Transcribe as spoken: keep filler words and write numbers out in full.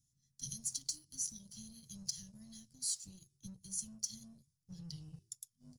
The Institute is located in Tabernacle Street in Islington, London.